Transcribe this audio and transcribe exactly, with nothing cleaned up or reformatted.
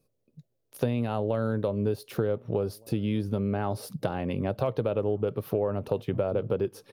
thing I learned on this trip was to use the mouse dining. I talked about it a little bit before and I told you about it, but it's